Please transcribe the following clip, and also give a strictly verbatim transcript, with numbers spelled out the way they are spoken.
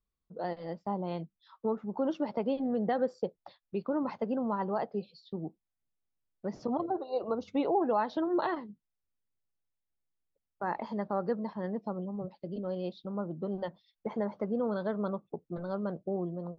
بتبقى سهلة يعني. هما مش بيكونوش محتاجين من ده، بس بيكونوا محتاجينه مع الوقت يحسوه. بس هما ما بي... ما مش بيقولوا عشان هم أهل. فاحنا كواجبنا احنا نفهم اللي هم محتاجينه ايه، عشان هم بيدولنا اللي احنا محتاجينه من غير ما نطلب، من غير ما نقول، من